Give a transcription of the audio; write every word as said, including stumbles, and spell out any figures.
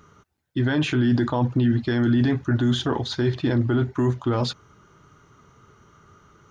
Eventually, the company became a leading producer of safety and bulletproof glass.